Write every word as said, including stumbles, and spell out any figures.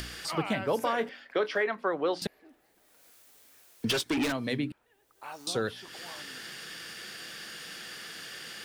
So we can't go buy, go trade him for Wilson. Just be, you know, maybe, sir.